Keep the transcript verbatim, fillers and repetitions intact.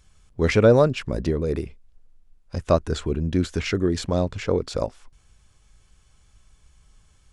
"Where should I lunch, my dear lady?" I thought this would induce the sugary smile to show itself.